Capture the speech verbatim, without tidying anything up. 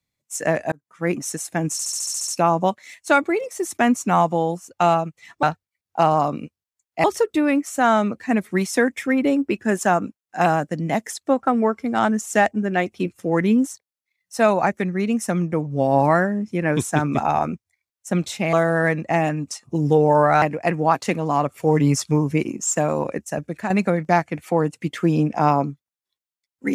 It's a, a great suspense novel. So I'm reading suspense novels. Um, um, also doing some kind of research reading because um, uh, the next book I'm working on is set in the nineteen forties. So I've been reading some noir, you know, some um, some Chandler and, and Laura and, and watching a lot of forties movies. So it's I've been kind of going back and forth between um,